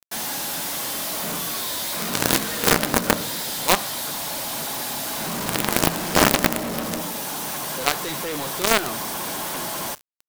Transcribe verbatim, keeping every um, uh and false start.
Será que tem freio motor ou não?